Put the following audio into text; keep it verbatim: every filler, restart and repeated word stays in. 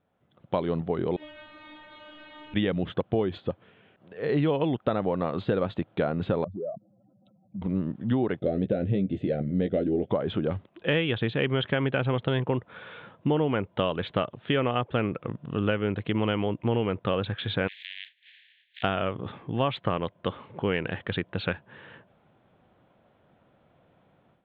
paljon voi olla riemusta poissa. Ei ole ollut tänä vuonna selvästikään sellaisia juurikaan mitään henkisiä megajulkaisuja. Ei, ja siis ei myöskään mitään sellaista niin kuin monumentaalista. Fiona Applen levyn teki monen monumentaaliseksi sen ää, vastaanotto kuin ehkä sitten se